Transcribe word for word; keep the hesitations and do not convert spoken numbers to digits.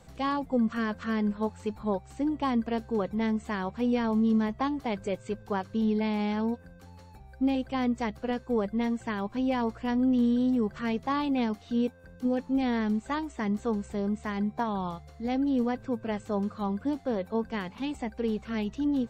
เก้ากุมภาพันธ์หกสิบหกซึ่งการประกวดนางสาวพะเยามีมาตั้งแต่เจ็ดสิบกว่าปีแล้วในการจัดประกวดนางสาวพะเยาครั้งนี้อยู่ภายใต้แนวคิดงดงามสร้างสรรค์ส่งเสริมสานต่อและมีวัตถุประสงค์ของเพื่อเปิดโอกาสให้สตรีไทยที่มี